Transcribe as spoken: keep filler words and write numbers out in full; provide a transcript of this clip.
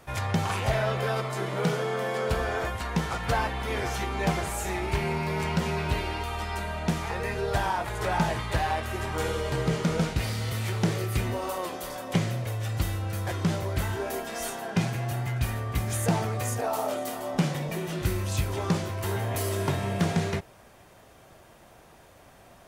I held up to her a blackness you'd never see, and it laughed right back at her. Come if you want, and know it breaks. The siren star, it leaves you on the grave.